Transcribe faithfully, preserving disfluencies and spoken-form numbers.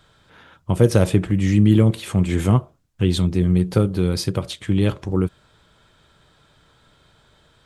En fait, ça a fait plus de huit mille ans qu'ils font du vin. Et ils ont des méthodes assez particulières pour le